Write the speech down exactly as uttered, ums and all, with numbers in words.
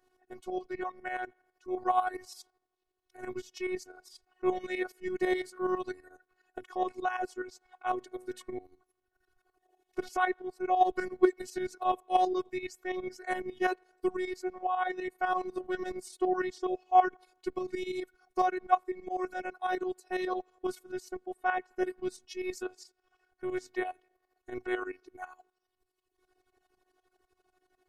and told the young man to arise. And it was Jesus who only a few days earlier had called Lazarus out of the tomb. The disciples had all been witnesses of all of these things, and yet the reason why they found the women's story so hard to believe, thought it nothing more than an idle tale, was for the simple fact that it was Jesus who is dead and buried now.